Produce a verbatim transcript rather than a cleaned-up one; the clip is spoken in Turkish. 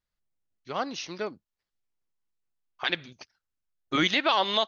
Yani şimdi hani öyle bir anlat